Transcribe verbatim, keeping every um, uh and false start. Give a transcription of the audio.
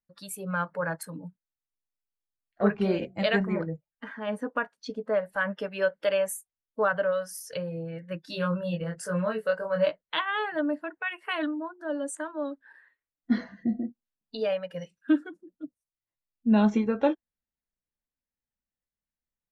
Loquísima por Atsumo. Porque Okey, era como entendible. ajá, esa parte chiquita del fan que vio tres cuadros, eh, de Kiyomi y de Atsumo, y fue como de: "¡Ah, la mejor pareja del mundo, los amo!". Y ahí me quedé. No, sí, total